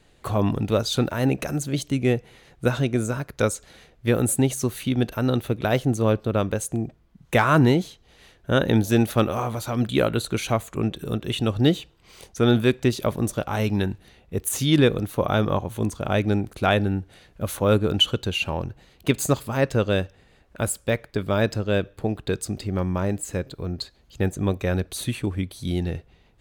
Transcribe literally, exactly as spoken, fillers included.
kommen. Und du hast schon eine ganz wichtige Sache gesagt, dass wir uns nicht so viel mit anderen vergleichen sollten oder am besten gar nicht, ja, im Sinn von, oh, was haben die alles geschafft und, und ich noch nicht, sondern wirklich auf unsere eigenen Ziele und vor allem auch auf unsere eigenen kleinen Erfolge und Schritte schauen. Gibt es noch weitere Aspekte, weitere Punkte zum Thema Mindset und ich nenne es immer gerne Psychohygiene,